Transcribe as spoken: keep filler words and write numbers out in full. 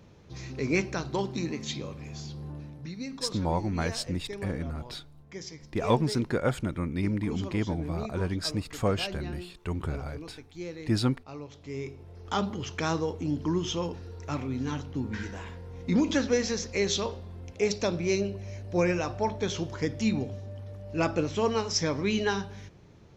Ist morgen meist nicht erinnert. Die Augen sind geöffnet und nehmen die Umgebung wahr, allerdings nicht vollständig, Dunkelheit. Die Symptome Y muchas veces eso es también por el aporte subjetivo. La persona se arruina